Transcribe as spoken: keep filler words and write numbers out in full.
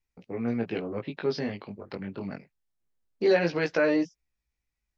Patrones meteorológicos en el comportamiento humano. Y la respuesta es